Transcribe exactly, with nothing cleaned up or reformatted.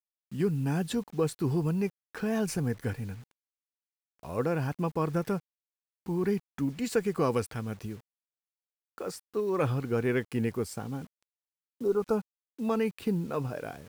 यो नाजुक वस्तु हो भन्ने ख्याल समेत गरेनन्। अर्डर हातमा पर्दा त पुरै टुटिसकेको अवस्थामा थियो। कस्तो रहर गरेर किनेको सामान, मेरो त मनै खिन्न भएर आयो।